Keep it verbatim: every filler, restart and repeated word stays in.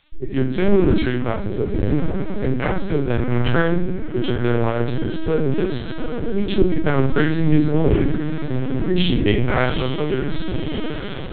Utility processing, and after that return, which analyzes this, usually found praising his own, appreciating that of others.